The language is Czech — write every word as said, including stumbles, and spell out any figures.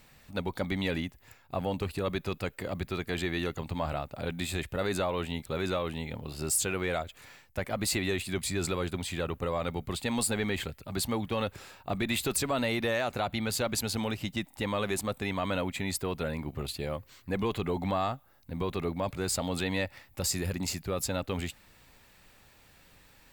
nebo kam by měl jít a on to chtěl, aby to tak, aby to tak každý věděl, kam to má hrát. A když jsi pravý záložník, levý záložník nebo ze středový hráč, tak aby si věděl, když ti to přijde zleva, že to musíš dát doprava, nebo prostě moc nevymýšlet, aby jsme u toho, aby když to třeba nejde a trápíme se, aby jsme se mohli chytit těma věcma, který máme naučený z toho tréninku prostě, jo. Nebylo to dogma, nebylo to dogma, protože samozřejmě ta herní situace na tom hřišti